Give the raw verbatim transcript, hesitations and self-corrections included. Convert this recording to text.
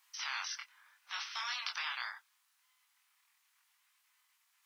Task: the Find banner.